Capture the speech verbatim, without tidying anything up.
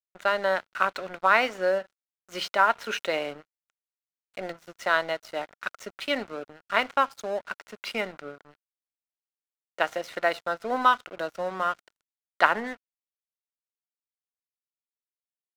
seine Art und Weise, sich darzustellen in den sozialen Netzwerken, akzeptieren würden, einfach so akzeptieren würden, dass er es vielleicht mal so macht oder so macht, dann